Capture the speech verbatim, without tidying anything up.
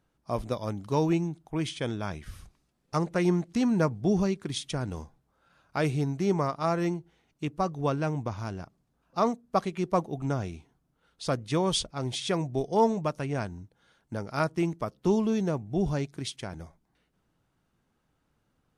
of the ongoing Christian life. Ang taimtim na buhay Kristiyano ay hindi maaring ipagwalang bahala. Ang pakikipag-ugnay sa Diyos ang siyang buong batayan ng ating patuloy na buhay Kristiyano.